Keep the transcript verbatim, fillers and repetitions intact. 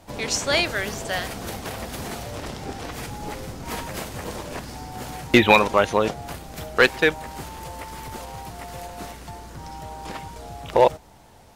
You're slavers then. He's one of my slaves. Right, Tim? Hello?